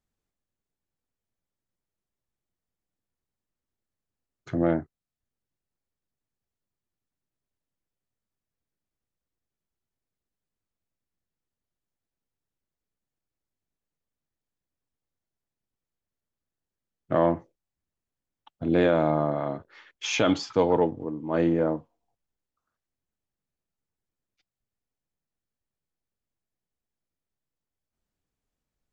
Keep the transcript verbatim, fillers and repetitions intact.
تمام. اه، اللي هي الشمس تغرب والمية.